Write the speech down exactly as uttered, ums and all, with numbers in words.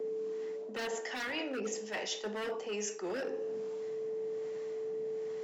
Does curry mixed vegetable taste good?